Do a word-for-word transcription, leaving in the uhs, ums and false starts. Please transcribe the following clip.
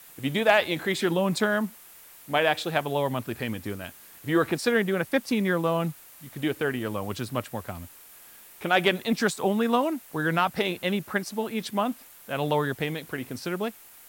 If you do that, you increase your loan term, you might actually have a lower monthly payment doing that. If you were considering doing a fifteen-year loan, you could do a thirty-year loan, which is much more common. Can I get an interest-only loan where you're not paying any principal each month? That'll lower your payment pretty considerably.